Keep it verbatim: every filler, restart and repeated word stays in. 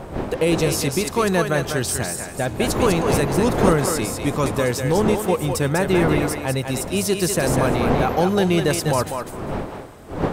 The agency Bitcoin Adventure says that Bitcoin is a good currency because there is no need for intermediaries and it is easy to send money that only need a smartphone.